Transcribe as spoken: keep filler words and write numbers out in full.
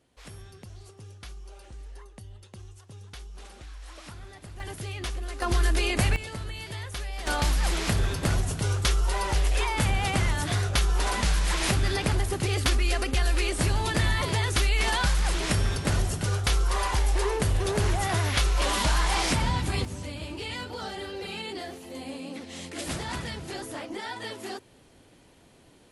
Nothing feels like nothing feels